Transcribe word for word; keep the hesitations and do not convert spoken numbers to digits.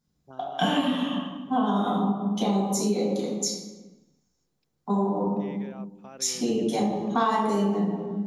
हाँ। हाँ कैची है कैची। ओ। ठीक है, आप हार गए। ठीक है, हार गई मैं।